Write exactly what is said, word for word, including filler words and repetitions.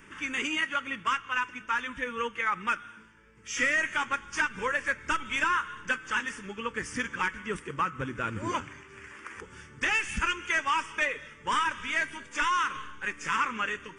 की नहीं है जो अगली बात पर आपकी ताली उठे रोकेगा मत। शेर का बच्चा घोड़े से तब गिरा जब चालीस मुगलों के सिर काट दिए, उसके बाद बलिदान हुआ। देश धर्म के वास्ते वार दिए तो चार, अरे चार मरे तो